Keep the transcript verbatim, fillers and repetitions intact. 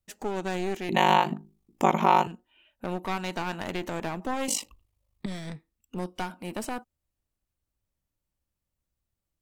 tai jyrinää. Parhaan mukaan niitä aina editoidaan pois, mm. mutta niitä saat